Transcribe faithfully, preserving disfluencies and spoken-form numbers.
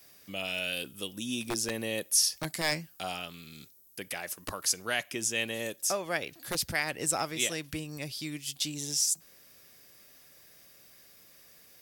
Uh, the League is in it. Okay. Um, the guy from Parks and Rec is in it. Oh, right. Chris Pratt is obviously yeah. being a huge Jesus.